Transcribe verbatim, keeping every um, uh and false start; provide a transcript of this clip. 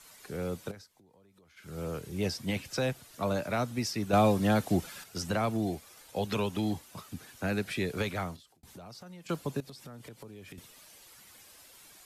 k tresku Origoš jesť nechce, ale rád by si dal nejakú zdravú odrodu, najlepšie vegánsku. Dá sa niečo po tejto stránke poriešiť?